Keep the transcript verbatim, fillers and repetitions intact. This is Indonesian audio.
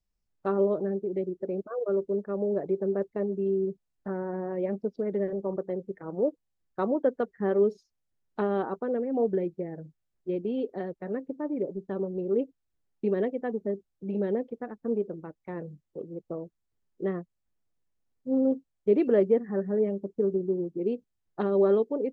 Kalau nanti udah diterima, walaupun kamu nggak ditempatkan di uh, yang sesuai dengan kompetensi kamu, kamu tetap harus uh, apa namanya mau belajar. Jadi uh, karena kita tidak bisa memilih di mana kita bisa di mana kita akan ditempatkan kayak gitu. Nah, hmm, jadi belajar hal-hal yang kecil dulu. Jadi uh, walaupun itu